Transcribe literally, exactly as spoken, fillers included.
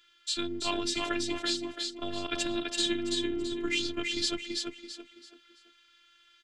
policy frameworks uh, attendant to, to the purchase of a piece of piece of piece of piece of